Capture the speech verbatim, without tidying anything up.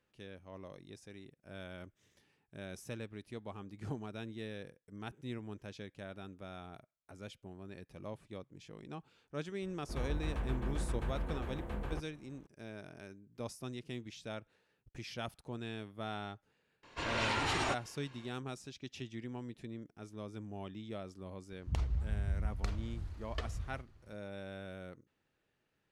که حالا یه سری سلبریتی ها با همدیگه اومدن یه متنی رو منتشر کردن و ازش به عنوان ائتلاف یاد میشه و اینا. راجع به این مسائل امروز صحبت کنم، ولی بذارید این داستان یه کمی بیشتر پیشرفت کنه و میشه بحثای دیگه هم هستش که چجوری ما میتونیم از لحاظ مالی یا از لحاظ روانی یا از هر